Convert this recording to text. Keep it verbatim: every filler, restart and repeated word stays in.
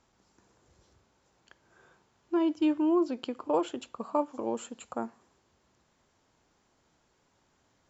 найди в музыке крошечка хаврошечка